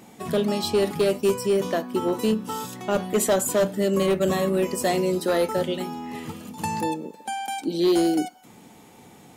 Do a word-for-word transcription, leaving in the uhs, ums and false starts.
Circle में share किया कीजिए ताकि वो भी आपके साथ साथ मेरे बनाए हुए डिजाइन एंजॉय कर लें। तो ये